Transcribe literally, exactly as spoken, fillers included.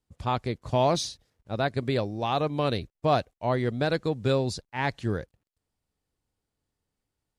pocket costs. Now, that could be a lot of money, but are your medical bills accurate?